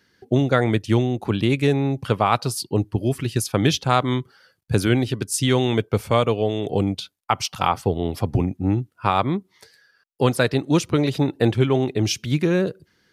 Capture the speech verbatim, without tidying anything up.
Umgang mit jungen Kolleginnen, Privates und Berufliches vermischt haben, persönliche Beziehungen mit Beförderungen und Abstrafungen verbunden haben. Und seit den ursprünglichen Enthüllungen im Spiegel